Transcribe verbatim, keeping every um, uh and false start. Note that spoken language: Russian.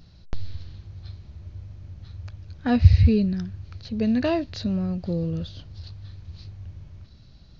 афина тебе нравится мой голос